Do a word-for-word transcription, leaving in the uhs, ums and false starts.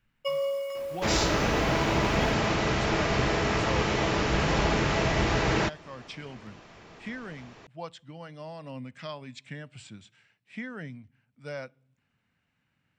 What our children, hearing what's going on on the college campuses, hearing that